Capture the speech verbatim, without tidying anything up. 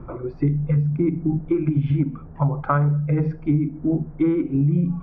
Alors c'est est-ce que ou éligible. One more time. Est-ce que ou éligible.